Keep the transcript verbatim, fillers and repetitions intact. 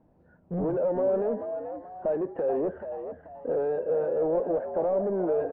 والأمانة هاي للتاريخ واحترام